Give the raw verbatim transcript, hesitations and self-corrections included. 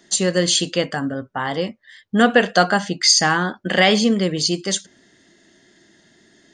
del xiquet amb el pare, no pertoca fixar règim de visites